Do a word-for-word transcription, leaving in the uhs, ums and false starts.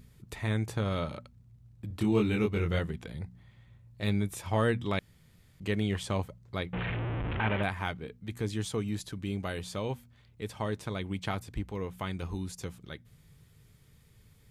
tend to do a little bit of everything. And it's hard, like, getting yourself, like, out of that habit because you're so used to being by yourself. It's hard to, like, reach out to people to find the who's to, like,